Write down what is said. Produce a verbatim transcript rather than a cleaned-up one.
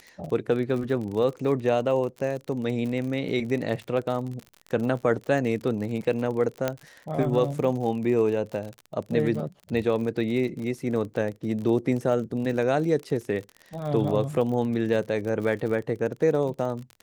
और कभी कभी जब वर्कलोड ज़्यादा होता है तो महीने में एक दिन एक्स्ट्रा काम करना पड़ता है, नहीं तो नहीं करना पड़ता। फिर हाँ वर्क हाँ, फ्रॉम होम भी हो जाता है अपने सही भी बात। अपने जॉब में। तो ये ये सीन होता है कि दो तीन साल तुमने लगा लिया अच्छे से, हाँ तो वर्क हाँ, फ्रॉम होम मिल जाता है, घर बैठे बैठे करते रहो काम।